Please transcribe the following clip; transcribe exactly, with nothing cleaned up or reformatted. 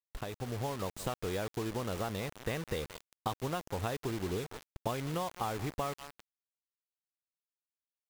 ঠাইসমূহৰ নক্সা তৈয়াৰ কৰিব নাজানে, তেন্তে আপোনাক সহায় কৰিবলৈ অন্য আৰ ভি পাৰ্ক